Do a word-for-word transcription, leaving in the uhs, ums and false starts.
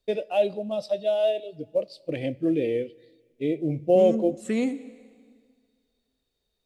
hacer algo más allá de los deportes, por ejemplo, leer eh, un poco. Mm, sí.